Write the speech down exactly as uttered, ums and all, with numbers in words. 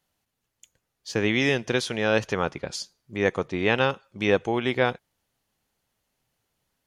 Se divide en tres unidades temáticas: vida cotidiana, vida pública